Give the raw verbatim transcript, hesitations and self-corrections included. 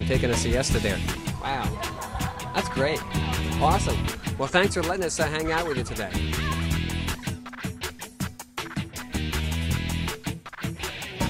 taking a siesta there. Wow. That's great. Awesome. Well, thanks for letting us uh, hang out with you today.